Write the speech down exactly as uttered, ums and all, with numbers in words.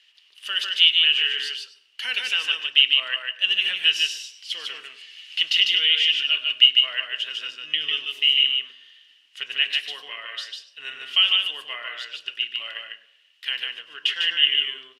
first eight measures kind of sound like the B part, and then you have this sort of continuation of the B part, which has a new little theme for the next four bars, and then the final four bars of the B part kind of return you